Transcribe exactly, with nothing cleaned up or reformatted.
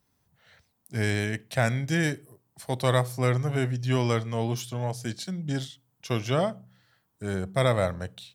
Eee, kendi fotoğraflarını ve videolarını oluşturması için bir çocuğa, eee, para vermek